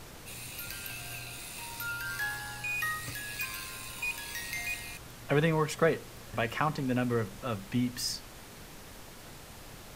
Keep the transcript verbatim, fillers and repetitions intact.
Everything works great. By counting the number of, of beeps